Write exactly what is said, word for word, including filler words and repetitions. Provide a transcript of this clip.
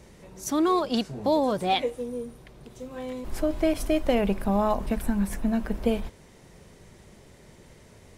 その一方で、想定していたよりかはお客さんが少なくて、